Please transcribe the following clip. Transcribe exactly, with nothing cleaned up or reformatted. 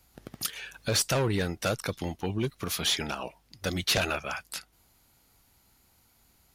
Està orientat cap a un públic professional, de mitjana edat.